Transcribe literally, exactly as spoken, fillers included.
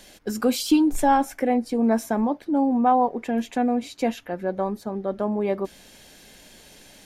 "Z gościńca skręcił na samotną, mało uczęszczaną ścieżkę wiodącą do domu jego."